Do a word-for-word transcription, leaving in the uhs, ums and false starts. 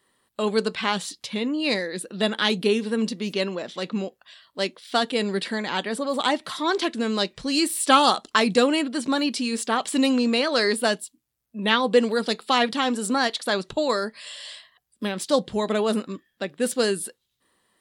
over the past ten years than I gave them to begin with. Like, mo- like fucking return address levels. I've contacted them like, please stop. I donated this money to you. Stop sending me mailers. That's now been worth like five times as much because I was poor. I mean, I'm still poor, but I wasn't like, this was